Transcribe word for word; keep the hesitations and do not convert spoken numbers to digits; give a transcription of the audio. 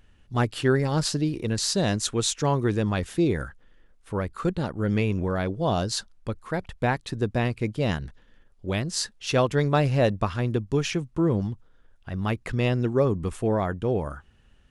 My curiosity, in a sense, was stronger than my fear, for I could not remain where I was, but crept back to the bank again, whence, sheltering my head behind a bush of broom, I might command the road before our door.